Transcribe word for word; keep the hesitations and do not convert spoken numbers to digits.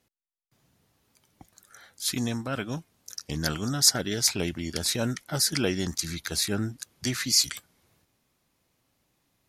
Sin embargo, en algunas áreas la hibridación hace la identificación difícil.